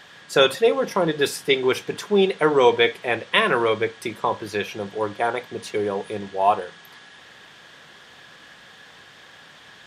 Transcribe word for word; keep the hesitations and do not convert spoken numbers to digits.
So today we're trying to distinguish between aerobic and anaerobic decomposition of organic material in water.